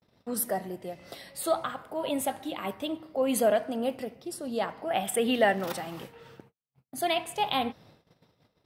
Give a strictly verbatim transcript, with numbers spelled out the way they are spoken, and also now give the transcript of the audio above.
Use कर लेते हैं। सो so, आपको इन सब की आई थिंक कोई ज़रूरत नहीं है ट्रिक की। सो so, ये आपको ऐसे ही लर्न हो जाएंगे। सो नेक्स्ट है एंड